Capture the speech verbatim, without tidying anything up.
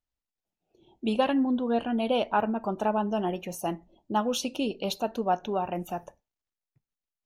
Bigarren Mundu Gerran ere arma kontrabandoan aritu zen, nagusiki estatubatuarrentzat.